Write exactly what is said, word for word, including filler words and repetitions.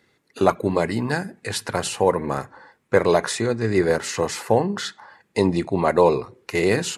La cumarina es transforma per l'acció de diversos fongs en dicumarol, que és